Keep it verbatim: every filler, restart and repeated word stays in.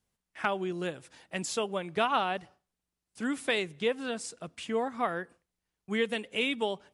how we live. And so when God, through faith, gives us a pure heart, we are then able